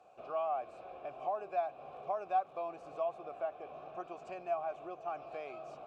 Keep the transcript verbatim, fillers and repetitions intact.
drives, and part of that part of that bonus is also the fact that Pro Tools ten now has real-time fades.